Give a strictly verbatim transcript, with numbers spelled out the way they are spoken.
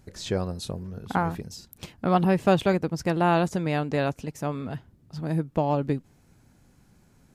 könen som, som ja. det finns. Men man har ju föreslagit att man ska lära sig mer om deras liksom, alltså hur Barbie